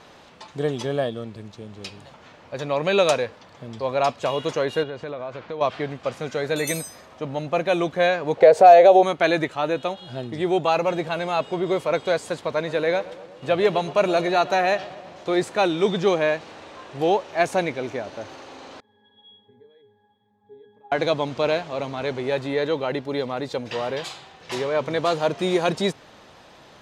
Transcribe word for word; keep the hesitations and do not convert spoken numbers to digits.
Grill grill I don't think change होगी। अच्छा normal लगा रहे हैं, तो अगर आप चाहो तो चॉइसेस ऐसे लगा सकते हो, वो आपकी अपनी पर्सनल चॉइस है। लेकिन जो बम्पर का लुक है वो कैसा आएगा वो मैं पहले दिखा देता हूँ, क्योंकि वो बार बार दिखाने में आपको भी कोई फ़र्क तो ऐसा सच पता नहीं चलेगा। जब ये बम्पर लग जाता है तो इसका लुक जो है वो ऐसा निकल के आता है। प्राड का बम्पर है और हमारे भैया जी है जो गाड़ी पूरी हमारी चमकवा रहे हैं। ठीक है भाई, अपने पास हर चीज़ हर चीज़